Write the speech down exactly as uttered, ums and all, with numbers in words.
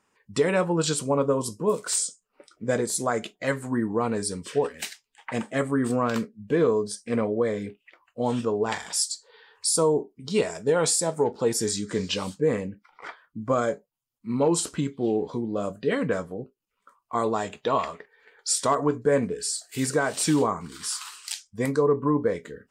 Daredevil is just one of those books that it's like every run is important and every run builds in a way on the last. So yeah, there are several places you can jump in, but most people who love Daredevil are like, dog, start with Bendis. He's got two Omnis. Then go to Brubaker.